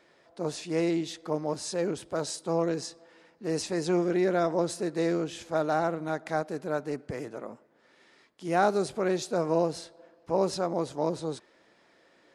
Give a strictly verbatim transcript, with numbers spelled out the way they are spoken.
Dos fieis, como seus pastores, les fez ouvir a voz de Deus falar na cátedra de Pedro. Guiados por esta voz, possamos vossos